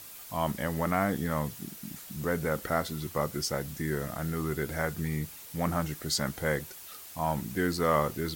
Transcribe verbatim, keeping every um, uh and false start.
Um, and when I, you know, read that passage about this idea, I knew that it had me one hundred percent pegged. Um, there's a there's